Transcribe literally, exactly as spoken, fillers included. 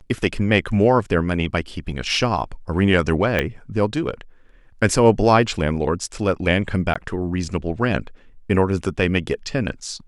If they can make more of their money by keeping a shop or any other way, they'll do it, and so oblige landlords to let land come back to a reasonable rent in order that they may get tenants.